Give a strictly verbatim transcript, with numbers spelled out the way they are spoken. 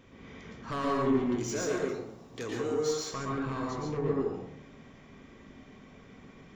How you desire the most fun house in the world.